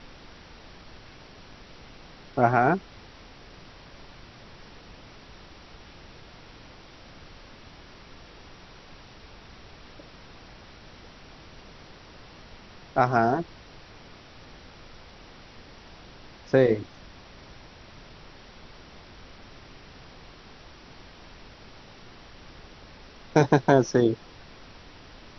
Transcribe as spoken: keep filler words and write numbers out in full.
Ajá. Ajá. Sí. Sí.